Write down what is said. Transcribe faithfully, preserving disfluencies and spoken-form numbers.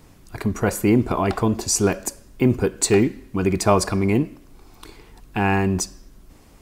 I can press the input icon to select input two, where the guitar is coming in, and